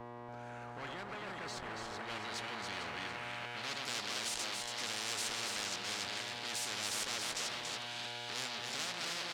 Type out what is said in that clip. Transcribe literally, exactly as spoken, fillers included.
Oyéndole a Jesús, le respondió: no temas, cree solamente y serás salvo. Entrando